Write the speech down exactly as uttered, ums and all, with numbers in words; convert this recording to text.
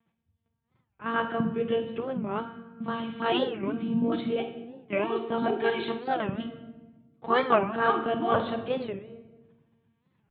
આ કમ્પ્યુટર સ્ટોરમાં વાઈફાઈ નો ધીમો છે તેઓ સહન કરી શકતા નથી. કોઈ પણ કામ કરવા શકે છે.